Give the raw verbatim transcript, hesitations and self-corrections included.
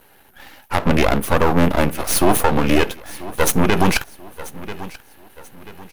Hat man die Anforderungen einfach so formuliert, dass nur der Wunsch